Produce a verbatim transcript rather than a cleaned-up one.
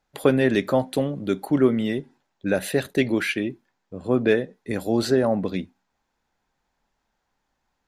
Elle comprenait les cantons de Coulommiers, La Ferté-Gaucher, Rebais et Rozay-en-Brie.